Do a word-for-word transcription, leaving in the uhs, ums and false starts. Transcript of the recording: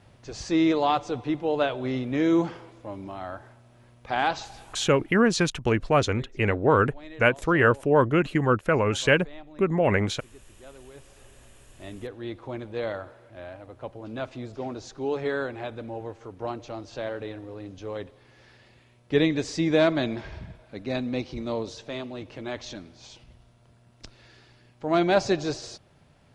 to see lots of people that we knew from our past. So irresistibly pleasant, in a word, that three or four good-humored fellows said, "Good mornings." Get together with and get reacquainted there. I have a couple of nephews going to school here and had them over for brunch on Saturday and really enjoyed getting to see them and, again, making those family connections. For my message this